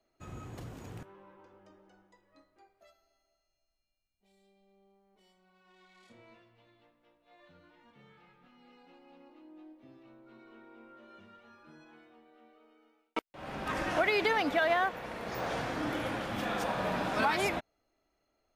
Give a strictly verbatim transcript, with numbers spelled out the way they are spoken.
What are you doing, Kilya? Why are you